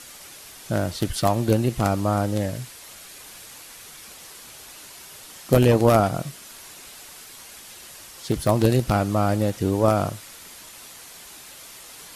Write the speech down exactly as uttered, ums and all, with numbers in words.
อ่าสิบสองเดือนที่ผ่านมาเนี่ยก็เรียกว่าสิบสองเดือนที่ผ่านมาเนี่ยถือว่า